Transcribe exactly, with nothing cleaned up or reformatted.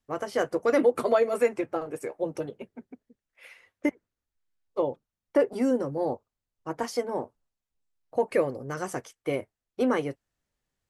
私はどこでも構いませんって言ったんですよ、本当に。で、そう。というのも、私の故郷の長崎って、今言っ